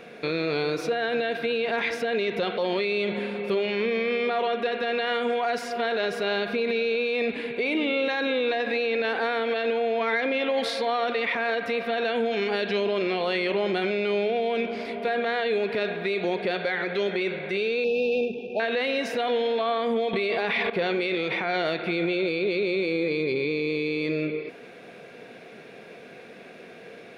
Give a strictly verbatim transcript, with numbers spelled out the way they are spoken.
الإنسان في أحسن تقويم ثم رددناه أسفل سافلين إلا الذين آمنوا وعملوا الصالحات فلهم أجر غير ممنون فما يكذبك بعد بالدين أليس الله بأحكم الحاكمين